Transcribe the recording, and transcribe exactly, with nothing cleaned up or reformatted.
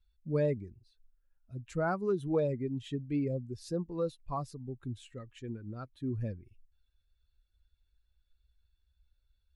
Wagons. A traveler's wagon should be of the simplest possible construction and not too heavy.